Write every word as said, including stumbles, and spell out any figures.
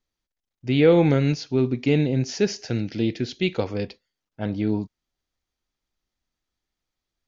The omens will begin insistently to speak of it, and you'll